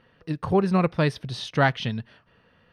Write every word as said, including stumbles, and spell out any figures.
Court is not a place for distraction.